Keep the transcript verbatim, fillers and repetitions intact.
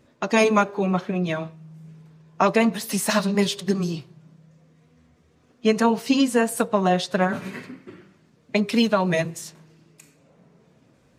Alguém marcou uma reunião. Alguém precisava mesmo de mim. E então fiz essa palestra incrivelmente.